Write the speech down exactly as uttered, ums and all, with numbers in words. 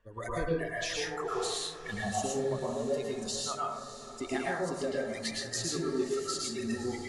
The rapid astral course can inform on taking the sun. The hour of the day makes a considerable difference in the movement.